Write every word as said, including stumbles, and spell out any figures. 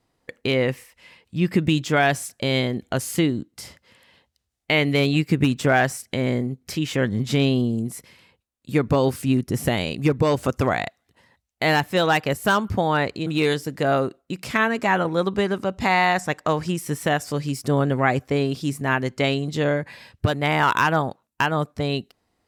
if you could be dressed in a suit and then you could be dressed in t-shirt and jeans, you're both viewed the same. You're both a threat. And I feel like at some point years ago, you kind of got a little bit of a pass, like, oh, he's successful, he's doing the right thing, he's not a danger. But now I don't, I don't think